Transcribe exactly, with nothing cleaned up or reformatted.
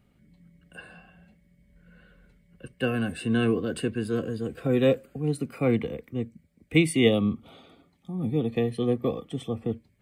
I don't actually know what that chip is. That is that codec. Where's the codec? The P C M. Oh my god. Okay, so they've got just like a